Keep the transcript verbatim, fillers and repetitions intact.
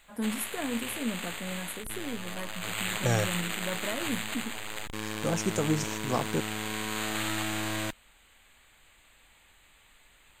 tão distante, assim, não tá tão inacessível, vai com um pouquinho de planejamento, dá pra ir. Eu acho que talvez lá pelo